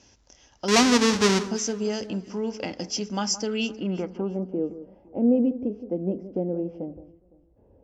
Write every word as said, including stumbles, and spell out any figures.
Along the way, they will persevere, improve, and achieve mastery in their chosen field, and maybe teach the next generation.